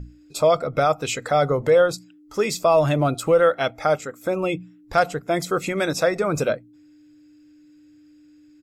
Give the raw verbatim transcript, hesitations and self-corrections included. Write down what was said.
talk about the Chicago Bears, please follow him on Twitter at Patrick Finley. Patrick, thanks for a few minutes. How are you doing today?